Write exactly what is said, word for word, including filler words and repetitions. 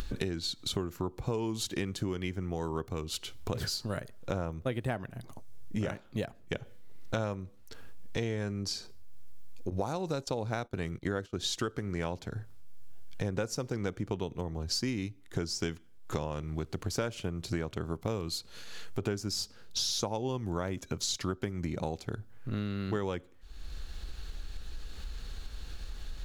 is sort of reposed into an even more reposed place. Right. Um, like a tabernacle. Yeah. Right? Yeah. Yeah. Um, and while that's all happening, you're actually stripping the altar. And that's something that people don't normally see because they've gone with the procession to the altar of repose. But there's this solemn rite of stripping the altar mm. where, like,